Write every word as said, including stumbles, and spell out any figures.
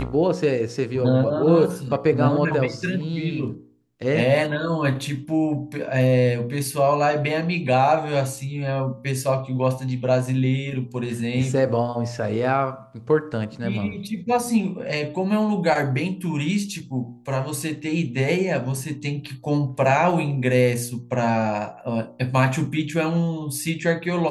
de boa? Você, você viu algum bagulho? Pra Nossa, pegar um não, é bem hotelzinho? tranquilo. É? É, não, é tipo, é, o pessoal lá é bem amigável, assim, é o pessoal que gosta de brasileiro, por Isso é exemplo. bom, isso aí é importante, né, mano? E, tipo assim, é, como é um lugar bem turístico, para você ter ideia, você tem que comprar o ingresso para. Machu Picchu é um sítio arqueológico.